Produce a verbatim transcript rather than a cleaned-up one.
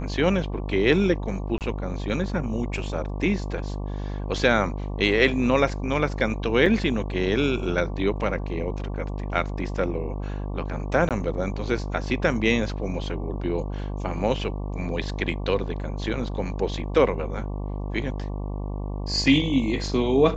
canciones, porque él le compuso canciones a muchos artistas. O sea, él no las, no las cantó él, sino que él las dio para que otros artistas lo, lo cantaran, ¿verdad? Entonces, así también es como se volvió famoso, como escritor de canciones, compositor, ¿verdad? Fíjate. Sí, eso